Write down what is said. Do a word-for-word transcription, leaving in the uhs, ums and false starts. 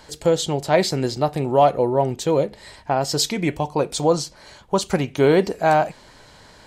It's personal taste and there's nothing right or wrong to it. Uh, so Scooby Apocalypse was was pretty good. Uh,